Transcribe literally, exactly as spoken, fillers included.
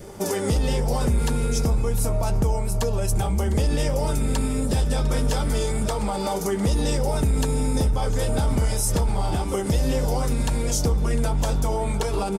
Бы миллион, чтобы все потом сбылось, нам бы миллион. Дядя Бенджамин дома, новый миллион. И поверь нам, мы с дома. Нам бы миллион, чтобы на потом было.